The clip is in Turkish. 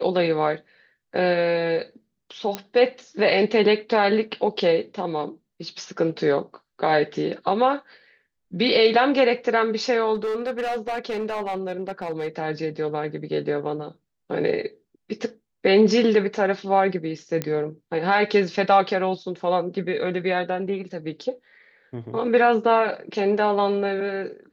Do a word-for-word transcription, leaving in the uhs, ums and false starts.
olayı var. Ee, Sohbet ve entelektüellik okey, tamam. Hiçbir sıkıntı yok. Gayet iyi. Ama bir eylem gerektiren bir şey olduğunda biraz daha kendi alanlarında kalmayı tercih ediyorlar gibi geliyor bana. Hani bir tık bencil de bir tarafı var gibi hissediyorum. Hani herkes fedakar olsun falan gibi öyle bir yerden değil tabii ki. Hı hı. Ama biraz daha kendi alanları